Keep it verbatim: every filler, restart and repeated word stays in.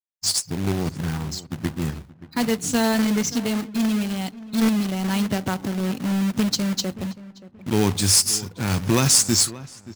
the Lord now as we begin. Haideți să ne deschidem inimile, inimile înaintea Tatălui în timp ce începem. Lord, just uh, bless this